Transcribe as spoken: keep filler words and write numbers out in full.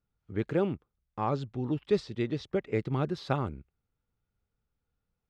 وِکرم! از بُولُتھ ژےٚ سٹیجس پیٹھ اعتماد سان۔